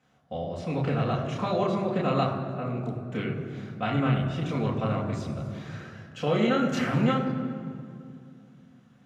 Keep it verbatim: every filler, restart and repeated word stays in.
어 선곡해달라, 축하곡을 선곡해달라라는 곡들 많이 많이 신청곡을 받아놓고 있습니다. 저희는 작년